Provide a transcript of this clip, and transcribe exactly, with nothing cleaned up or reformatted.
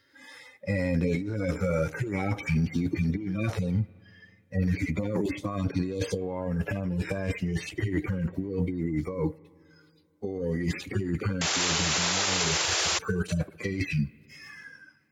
And uh, you have uh, three options. You can do nothing, and if you don't respond to the S O R in a timely fashion, your superior clearance will be revoked, or your superior clearance will be denied with the first application.